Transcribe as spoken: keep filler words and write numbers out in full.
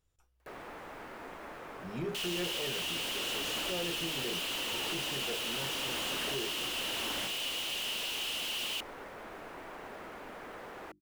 Nuclear energy is a security link to issues of national security.